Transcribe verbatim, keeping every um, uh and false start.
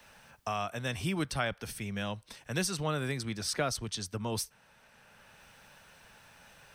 Uh, and then he would tie up the female. And this is one of the things we discuss, which is the most